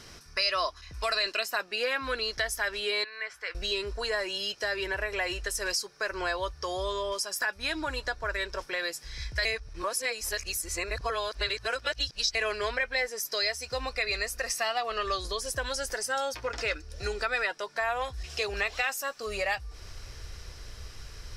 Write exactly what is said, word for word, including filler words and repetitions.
Pero por dentro está bien bonita, está bien, este, bien cuidadita, bien arregladita, se ve súper nuevo todo, o sea, está bien bonita por dentro, plebes. No sé, pero no, hombre, plebes, estoy así como que bien estresada. Bueno, los dos estamos estresados porque nunca me había tocado que una casa tuviera